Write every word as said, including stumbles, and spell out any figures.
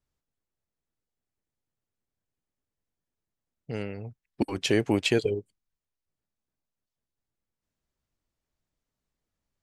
हम्म। पूछिए पूछिए तो।